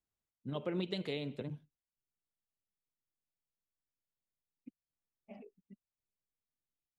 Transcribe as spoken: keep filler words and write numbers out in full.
No permiten que entren.